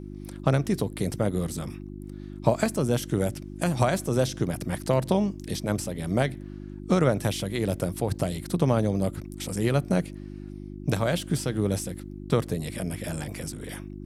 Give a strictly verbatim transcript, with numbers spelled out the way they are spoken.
hanem titokként megőrzöm. Ha ezt az esküvet, ha ezt az eskümet megtartom, és nem szegem meg, örvendhessek életem fogytáig tudományomnak és az életnek, de ha esküszegő leszek, történjék ennek ellenkezője.